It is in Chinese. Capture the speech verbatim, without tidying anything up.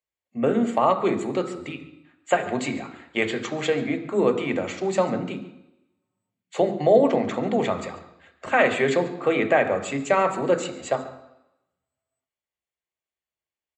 门阀贵族的子弟，再不济啊，也是出身于各地的书香门第。从某种程度上讲，太学生可以代表其家族的倾向。